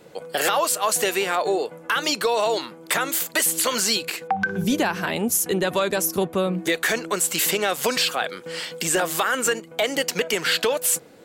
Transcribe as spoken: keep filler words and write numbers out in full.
Raus aus der W H O. Army go home. Kampf bis zum Sieg. Wieder Heinz in der Wolgast-Gruppe. Wir können uns die Finger wund schreiben. Dieser Wahnsinn endet mit dem Sturz